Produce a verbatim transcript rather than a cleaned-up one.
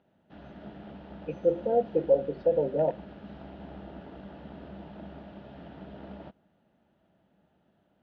It prepared people to settle down.